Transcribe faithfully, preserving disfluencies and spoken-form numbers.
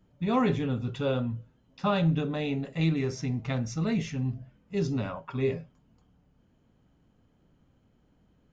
The origin of the term time-domain aliasing cancellation is now clear.